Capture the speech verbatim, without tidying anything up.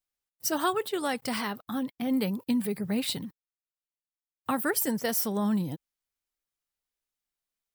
So how would you like to have unending invigoration? Our verse in Thessalonians